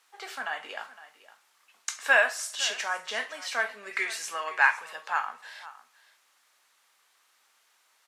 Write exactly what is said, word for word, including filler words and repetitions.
a different idea. First, she tried gently stroking the goose's lower back with her palm.